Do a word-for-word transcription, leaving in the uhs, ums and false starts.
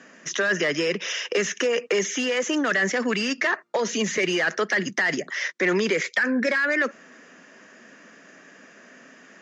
de ayer es que es, si es ignorancia jurídica o sinceridad totalitaria. Pero mire, es tan grave lo que